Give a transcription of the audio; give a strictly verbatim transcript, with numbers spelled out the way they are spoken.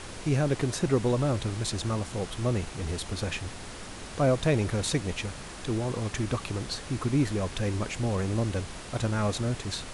He had a considerable amount of Missus Mallathorpe's money in his possession. By obtaining her signature to one or two documents he could easily obtain much more in London at an hour's notice.